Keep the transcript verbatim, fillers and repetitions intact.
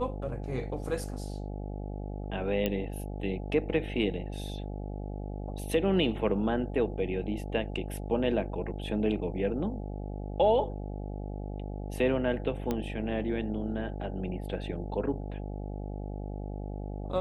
para que ofrezcas. A ver, este, ¿qué prefieres? ¿Ser un informante o periodista que expone la corrupción del gobierno? ¿O ser un alto funcionario en una administración corrupta?